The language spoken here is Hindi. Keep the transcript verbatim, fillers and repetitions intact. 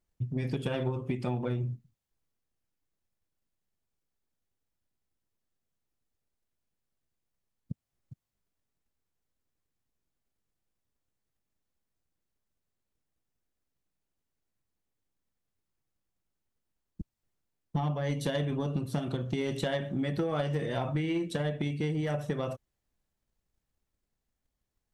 मैं तो चाय बहुत पीता हूँ भाई। हाँ भाई, चाय भी बहुत नुकसान करती है। चाय मैं तो ऐसे- अभी चाय पी के ही आपसे बात